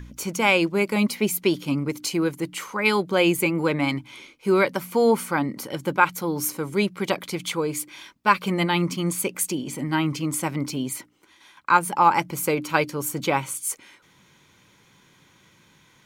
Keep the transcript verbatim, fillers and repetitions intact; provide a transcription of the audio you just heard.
Today, we're going to be speaking with two of the trailblazing women who were at the forefront of the battles for reproductive choice back in the nineteen sixties and nineteen seventies. As our episode title suggests,